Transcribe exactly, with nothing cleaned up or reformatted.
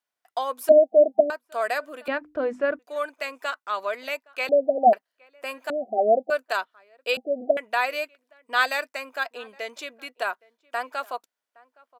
observe करता थोड्या भुरग्यांक थंयसर कोण तेंकां आवडलें केलें जाल्यार तेंकां हायर करता एक एकदां डायरेक्ट नाल्यार तेंकां इंटर्नशीप दिता तांकां फकत